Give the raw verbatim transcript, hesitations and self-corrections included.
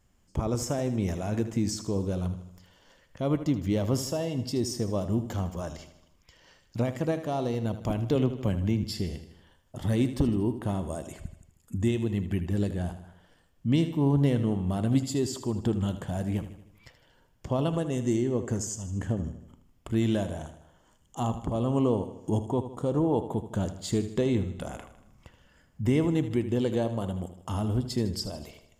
ఫలసాయం ఎలాగ తీసుకోగలం? కాబట్టి వ్యవసాయం చేసేవారు కావాలి, రకరకాలైన పంటలు పండించే రైతులు కావాలి. దేవుని బిడ్డలుగా మీకు నేను మనవి చేసుకుంటున్న కార్యం, పొలం అనేది ఒక సంఘం. ప్రియులారా, ఆ పొలంలో ఒక్కొక్కరు ఒక్కొక్క చెట్టై ఉంటారు. దేవుని బిడ్డలుగా మనము ఆలోచించాలి.